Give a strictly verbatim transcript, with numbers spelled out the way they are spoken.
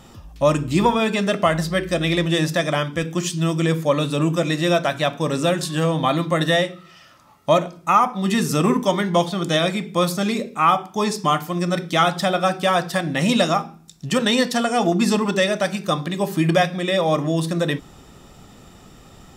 और give away के अंदर पार्टिसिपेट करने के लिए मुझे इंस्टाग्राम पे कुछ दिनों के लिए फॉलो ज़रूर कर लीजिएगा ताकि आपको रिजल्ट्स जो है वो मालूम पड़ जाए। और आप मुझे ज़रूर कमेंट बॉक्स में बताइएगा कि पर्सनली आपको इस स्मार्टफोन के अंदर क्या अच्छा लगा, क्या अच्छा नहीं लगा। जो नहीं अच्छा लगा वो भी ज़रूर बताइएगा ताकि कंपनी को फीडबैक मिले और वो उसके अंदर